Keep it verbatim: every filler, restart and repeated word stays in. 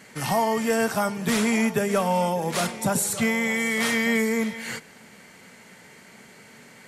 های غم دیده یا بد تسکین